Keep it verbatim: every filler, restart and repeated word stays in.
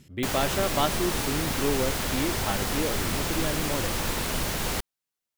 बिपाशा बासू सिंग ग्रोवर ही एक भारतीय अभिनेत्री आनी मॉडेल.